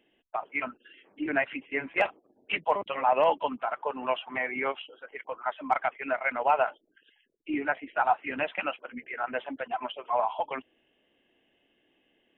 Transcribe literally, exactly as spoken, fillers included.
y una eficiencia, y por otro lado contar con unos medios, es decir, con unas embarcaciones renovadas y unas instalaciones que nos permitieran desempeñar nuestro trabajo con